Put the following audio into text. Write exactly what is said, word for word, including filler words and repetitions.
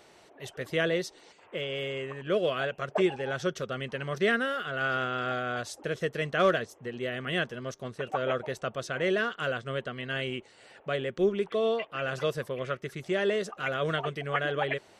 especiales. Eh, luego, a partir de las ocho también tenemos Diana. A las trece treinta horas del día de mañana tenemos concierto de la Orquesta Pasarela. A las nueve también hay baile público. A las doce fuegos artificiales. A la una continuará el baile